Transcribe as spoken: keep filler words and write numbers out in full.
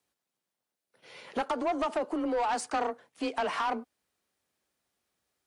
لقد وظف كل معسكر في الحرب